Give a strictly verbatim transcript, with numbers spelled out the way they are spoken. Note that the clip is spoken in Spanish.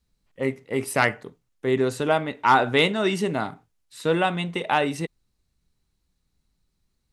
E- Exacto. Pero solamente... A, B no dice nada. Solamente A dice